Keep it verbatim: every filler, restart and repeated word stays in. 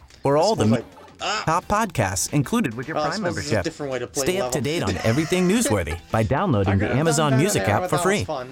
For all the like, ah. top podcasts included with your oh, Prime membership. Stay level. up to date on everything newsworthy by downloading the Amazon Music app for free.